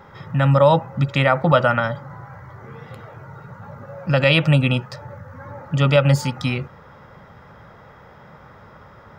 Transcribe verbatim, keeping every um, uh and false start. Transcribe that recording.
Number of bacteria आपको बताना है। लगाइए अपनी गिनती जो भी आपने सीखी है।